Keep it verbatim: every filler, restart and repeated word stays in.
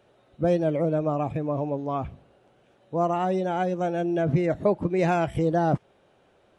بين العلماء رحمهم الله. ورأينا أيضا أن في حكمها خلاف،